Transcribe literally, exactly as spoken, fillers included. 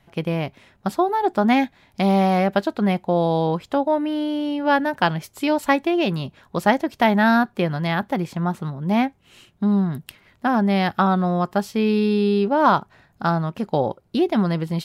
けで、まあ、そうなるとね、えー、やっぱちょっとね、こう、人混みはなんかあの必要最低限に抑えときたいなっていうのね、あったりしますもんね。うん。だからね、あの、私は、あの、結構、家でもね、別に